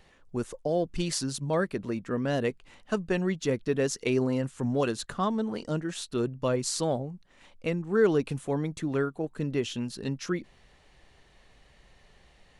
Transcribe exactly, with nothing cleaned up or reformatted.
with all pieces markedly dramatic, have been rejected as alien from what is commonly understood by song, and rarely conforming to lyrical conditions and treatment.